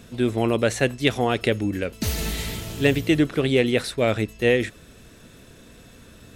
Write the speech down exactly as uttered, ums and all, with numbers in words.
devant l'ambassade d'Iran à Kaboul. L'invité de Pluriel hier soir était